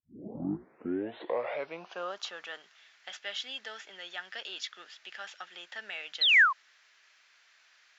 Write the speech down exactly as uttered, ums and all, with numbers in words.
or having fewer children, especially those in the younger age groups because of later marriages.